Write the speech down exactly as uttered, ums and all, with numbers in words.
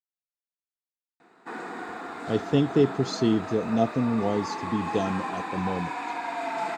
I think they perceived that nothing was to be done at the moment.